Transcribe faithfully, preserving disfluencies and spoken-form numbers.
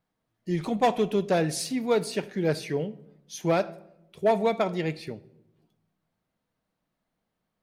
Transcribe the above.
Il comporte au total six voies de circulation, soit trois voies par direction.